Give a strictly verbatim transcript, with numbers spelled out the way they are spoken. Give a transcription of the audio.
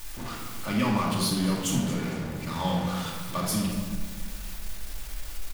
啊，要么就是要住的人，然后把自己